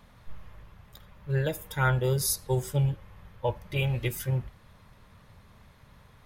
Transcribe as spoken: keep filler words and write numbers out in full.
Left-handers often obtain different